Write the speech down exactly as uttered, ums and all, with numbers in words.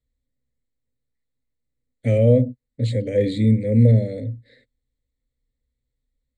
اه، عشان الهيجين هما.